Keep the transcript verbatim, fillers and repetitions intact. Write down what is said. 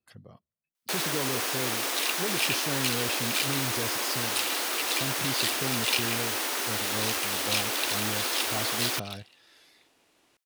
Okay, but just to go a little further, what the Shoshone narration means as it sounds. Some piece of film material, whether rope or a belt, unless possibly tie,